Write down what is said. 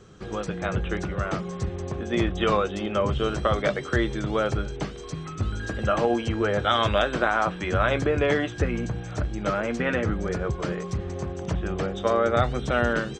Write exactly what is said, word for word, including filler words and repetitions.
Weather kind of tricky around. This is Georgia, you know. Georgia probably got the craziest weather in the whole U S I don't know. That's just how I feel. I ain't been to every state, you know. I ain't been everywhere, but so as far as I'm concerned,